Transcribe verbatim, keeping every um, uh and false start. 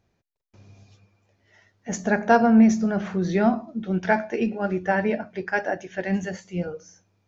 Es tractava més d'una fusió d'un tracte igualitari aplicat a diferents estils.